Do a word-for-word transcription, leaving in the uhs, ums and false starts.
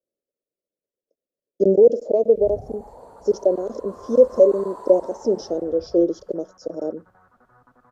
Ihm wurde vorgeworfen, sich danach in vier Fällen der Rassenschande schuldig gemacht zu haben.